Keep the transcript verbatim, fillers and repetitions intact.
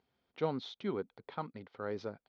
Jon Stewart accompanied Fraser